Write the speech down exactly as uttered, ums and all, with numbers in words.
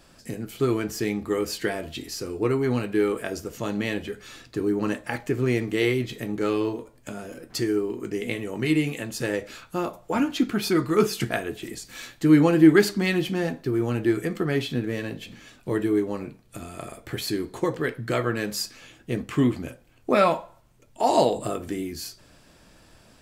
influencing growth strategies. So what do we want to do as the fund manager? Do we want to actively engage and go uh, to the annual meeting and say, uh, why don't you pursue growth strategies? Do we want to do risk management? Do we want to do information advantage? Or do we want to uh, pursue corporate governance improvement? Well, all of these